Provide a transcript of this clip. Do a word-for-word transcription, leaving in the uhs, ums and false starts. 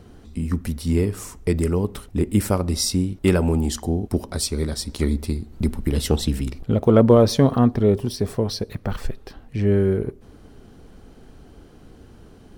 U P D F et de l'autre les F R D C et la MONUSCO pour assurer la sécurité des populations civiles. La collaboration entre toutes ces forces est parfaite. Je